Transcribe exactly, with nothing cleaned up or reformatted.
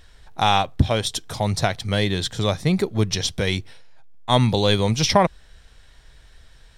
uh, post-contact meters, because I think it would just be unbelievable. I'm just trying to